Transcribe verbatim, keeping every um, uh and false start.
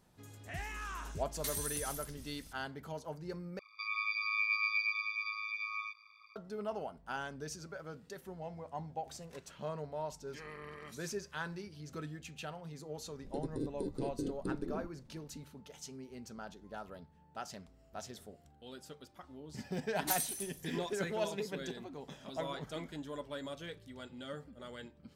What's up, everybody? I'm Duck Knee Deep, and because of the amazing... I'll do another one, and this is a bit of a different one. We're unboxing Eternal Masters. Yes. This is Andy. He's got a YouTube channel. He's also the owner of the local card store, and the guy who was guilty for getting me into Magic the Gathering. That's him. That's his fault. All it took was Pack Wars. Actually, did not take it wasn't even difficult. I was I like, Duncan, do you want to play Magic? You went no, and I went,